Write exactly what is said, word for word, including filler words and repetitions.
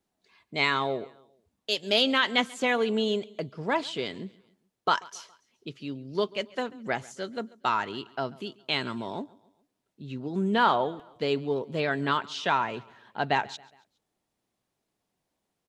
Now, it may not necessarily mean aggression, but if you look at the rest of the body of the animal, you will know they will they are not shy about